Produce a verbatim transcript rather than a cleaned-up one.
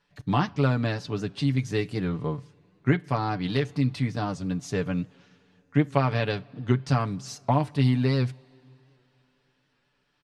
Mike Lomas was the chief executive of Grip five. He left in two thousand seven. Grip five had a good time after he left.